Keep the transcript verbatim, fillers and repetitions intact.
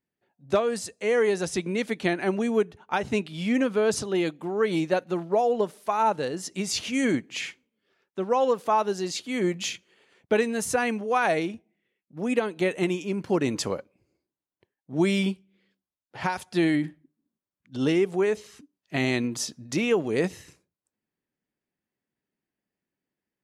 Those areas are significant, and we would, I think, universally agree that the role of fathers is huge. The role of fathers is huge, but in the same way, we don't get any input into it. We have to live with and deal with